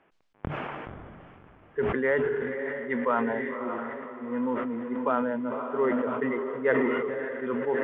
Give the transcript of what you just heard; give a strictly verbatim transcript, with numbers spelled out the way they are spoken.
Ты, блядь, ебаная, мне нужна ебаная настройка, блядь, яркость,